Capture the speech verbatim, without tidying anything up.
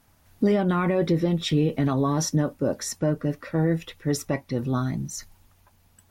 Leonardo da Vinci in a lost notebook spoke of curved perspective lines.